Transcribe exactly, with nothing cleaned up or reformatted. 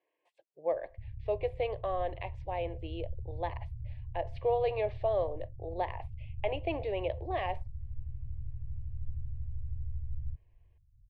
work, focusing on X, Y, and Z less, uh, scrolling your phone less, anything doing it less